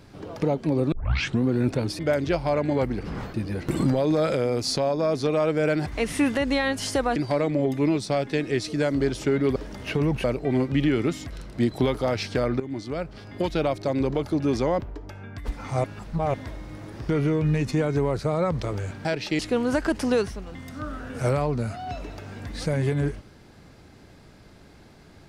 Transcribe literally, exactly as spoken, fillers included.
bırakmalarını, düşünmelerini tavsiye. Bence haram olabilir diyor. Vallahi e, sağlığa zarar veren. E siz de Diyanet İşleri Başkanı haram olduğunu zaten eskiden beri söylüyorlar. Çoluklar onu biliyoruz. Bir kulak aşikarlığımız var. O taraftan da bakıldığı zaman haram. Gözünün ihtiyacı varsa haram tabii. Her şey. Başkanımıza katılıyorsunuz. Herhalde. Sen şimdi